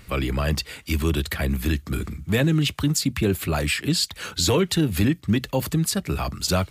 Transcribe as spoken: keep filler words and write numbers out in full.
weil ihr meint, ihr würdet kein Wild mögen. Wer nämlich prinzipiell Fleisch isst, sollte Wild mit auf dem Zettel haben, sagt